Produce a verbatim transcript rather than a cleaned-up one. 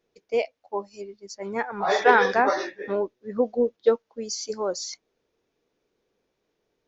ifite kohererezanya amafaranga mu bihugu byo ku isi hose